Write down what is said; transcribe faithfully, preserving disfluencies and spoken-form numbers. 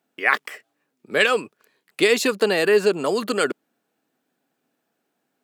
యాక్. Madam, Keshav తన eraser నములుతున్నాడు.